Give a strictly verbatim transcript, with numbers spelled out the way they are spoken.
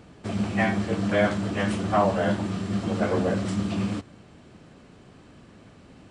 Can't sit fast against the towel there. You'll never win.